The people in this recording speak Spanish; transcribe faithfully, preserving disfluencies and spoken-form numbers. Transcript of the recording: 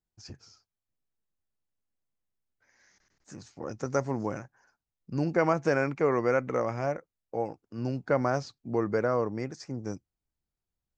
Así es. Sí, fu- esta está full buena. Nunca más tener que volver a trabajar o nunca más volver a dormir sin... ten-